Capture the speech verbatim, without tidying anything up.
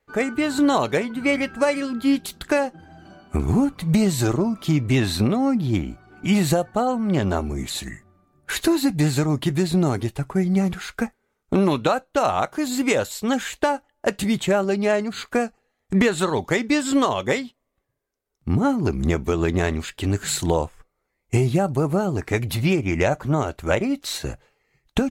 Кай безногой дверь отворил дитятка. Вот безрукий, безногий и запал мне на мысль. Что за безрукий, безногий такой, нянюшка? Ну да так, известно что, отвечала нянюшка, безрукой, безногой. Мало мне было нянюшкиных слов, и я бывало, как дверь или окно отворится,